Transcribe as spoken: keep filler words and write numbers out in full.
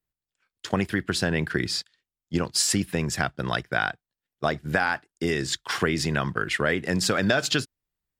twenty-three percent increase. You don't see things happen like that. Like that is crazy numbers, right? And so, and that's just